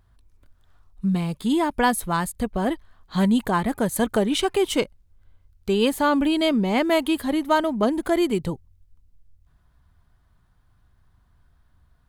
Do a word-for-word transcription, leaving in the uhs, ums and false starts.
Maggi આપણા સ્વાસ્થ્ય પર હાનિકારક અસર કરી શકે છે, તે સાંભળીને મેં મેગી ખરીદવાનું બંધ કરી દીધું.